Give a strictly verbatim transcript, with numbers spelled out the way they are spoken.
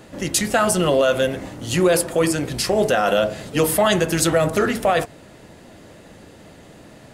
The two thousand eleven U S poison control data, you'll find that there's around thirty-five